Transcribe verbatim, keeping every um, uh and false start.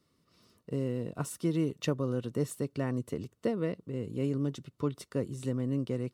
e, askeri çabaları destekler nitelikte ve e, yayılmacı bir politika izlemenin gerek